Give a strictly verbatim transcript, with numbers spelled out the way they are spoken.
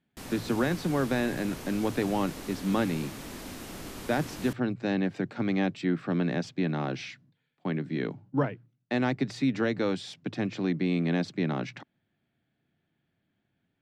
It's a ransomware event, and, and what they want is money. That's different than if they're coming at you from an espionage point of view. Right. And I could see Dragos potentially being an espionage target.